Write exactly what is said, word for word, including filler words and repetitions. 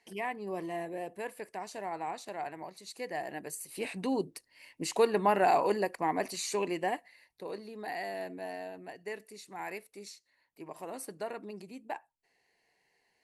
يعني ولا بيرفكت عشرة على عشرة، انا ما قلتش كده، انا بس في حدود. مش كل مرة اقول لك ما عملتش الشغل ده تقول لي ما ما ما قدرتش ما عرفتش، يبقى خلاص اتدرب من جديد بقى.